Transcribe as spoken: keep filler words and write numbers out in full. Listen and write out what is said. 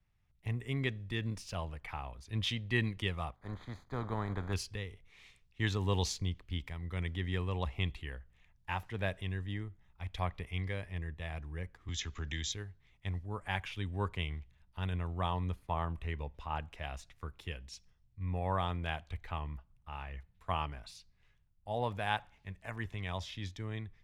And Inga didn't sell the cows, and she didn't give up, and she's still going to this day. Here's a little sneak peek. I'm going to give you a little hint here. After that interview, I talked to Inga and her dad, Rick, who's her producer, and we're actually working on an Around the Farm Table podcast for kids. More on that to come, I promise. All of that and everything else she's doing,